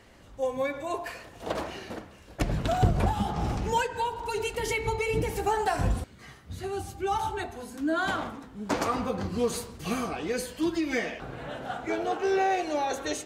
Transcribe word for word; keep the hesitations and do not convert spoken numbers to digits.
O moj bog! Moj bog, pojdite že, pobirite se vendar! Se vas sploh ne poznam. Ampak gospa, jaz tudi ne. Ja, no glej, no, a ste